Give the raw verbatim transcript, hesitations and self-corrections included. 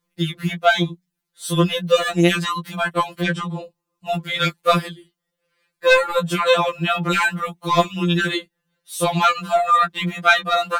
TV ପାଇଁ Sony ଦ୍ୱାରା ନିଆଯାଉଥିବା ଟଙ୍କା ଯୋଗୁଁ ମୁଁ ବିରକ୍ତ ହେଲି, କାରଣ ଜଣେ ଅନ୍ୟ ବ୍ରାଣ୍ଡରୁ କମ୍ ମୂଲ୍ୟରେ ସମାନ ଧରଣର ଟିଭି ପାଇପାରନ୍ତା